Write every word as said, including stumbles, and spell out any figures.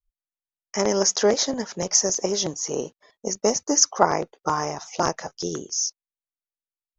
An illustration of Nix's agency is best described by a flock of geese.